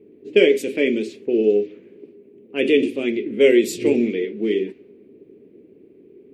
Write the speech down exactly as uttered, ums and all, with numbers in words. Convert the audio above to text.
Stoics are famous for identifying it very strongly with